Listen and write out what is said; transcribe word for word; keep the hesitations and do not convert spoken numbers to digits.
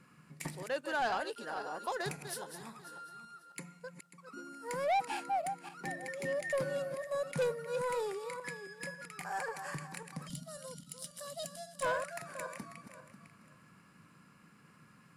それくらい兄貴ならわかるっつうの。あれあれミュートになってんね。あ、今の聞かれてた？